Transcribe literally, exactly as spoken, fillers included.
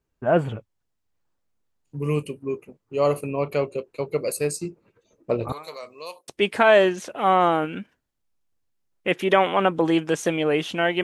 الازرق. بلوتو بلوتو يعرف ان هو كوكب كوكب اساسي ولا كوكب عملاق؟ Because um if you don't want to believe the simulation argument